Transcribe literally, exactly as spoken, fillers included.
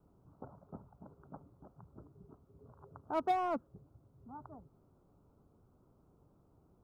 How fast? Nothing.